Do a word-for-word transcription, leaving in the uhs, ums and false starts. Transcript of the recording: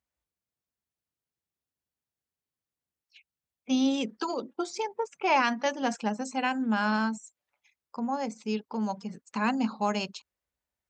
Sí, ¿tú tú sientes que antes las clases eran más, cómo decir, como que estaban mejor hechas?